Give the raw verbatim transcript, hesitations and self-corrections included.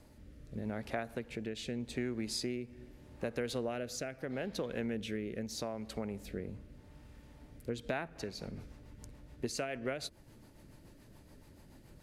And in our Catholic tradition, too, we see that there's a lot of sacramental imagery in Psalm twenty-three. There's baptism. Beside rest,